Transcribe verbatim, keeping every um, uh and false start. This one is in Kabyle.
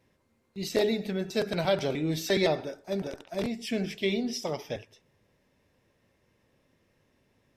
Isali n tmettant n Haǧer yusa-aɣ-d anda ara yettunefk-ines tɣeffalt.